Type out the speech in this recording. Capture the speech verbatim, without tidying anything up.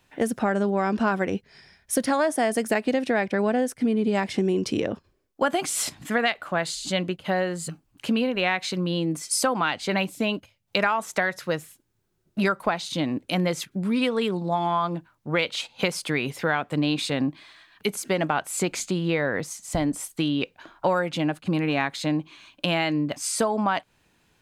is a part of the war on poverty. So tell us, as executive director, what does community action mean to you? Well, thanks for that question, because community action means so much. And I think it all starts with your question in this really long, rich history throughout the nation. It's been about sixty years since the origin of community action, and so much